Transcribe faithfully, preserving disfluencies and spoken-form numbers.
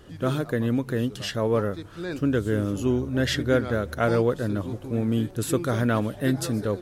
Don haka ne muka yanke shawarar tun daga yanzu na shigar da ƙarar waɗannan hukumomi da suka hana mu 'yancin da